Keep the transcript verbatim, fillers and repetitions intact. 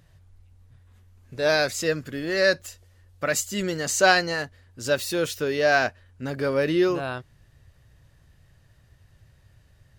Да, всем привет. Прости меня, Саня, за все, что я наговорил. Да.